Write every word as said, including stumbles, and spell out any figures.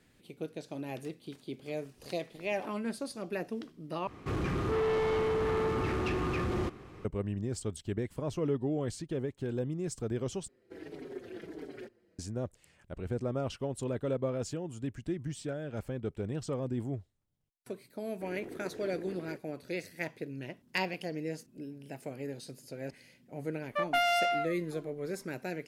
Qui écoute ce qu'on a à dire, qui, qui est prêt, très prêt. On a ça sur un plateau d'or. Le premier ministre du Québec, François Legault, ainsi qu'avec la ministre des Ressources. La préfète Lamarche compte sur la collaboration du député Bussière afin d'obtenir ce rendez-vous. Il faut qu'il convainque François Legault de nous rencontrer rapidement avec la ministre de la Forêt et des Ressources naturelles. On veut une rencontre. Là, il nous a proposé ce matin avec